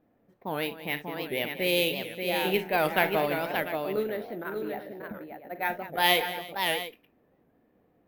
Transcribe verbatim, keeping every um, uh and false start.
Point, cancel the damn thing. Yeah. These girls are going, girls are going. Luna should not be at the Like, as a like, like.